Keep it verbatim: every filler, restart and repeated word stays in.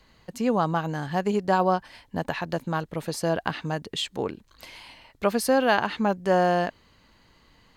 ومعنا هذه الدعوة نتحدث مع البروفيسور أحمد شبول. بروفيسور أحمد،